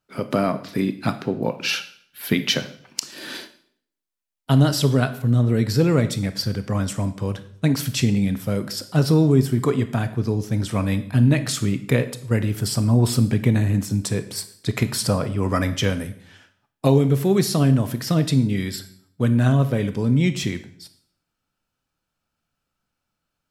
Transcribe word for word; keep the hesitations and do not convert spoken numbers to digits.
about the Apple Watch feature. And that's a wrap for another exhilarating episode of Brian's Run Pod. Thanks for tuning in, folks. As always, we've got your back with all things running. And next week, get ready for some awesome beginner hints and tips to kickstart your running journey. Oh, and before we sign off, exciting news. We're now available on YouTube.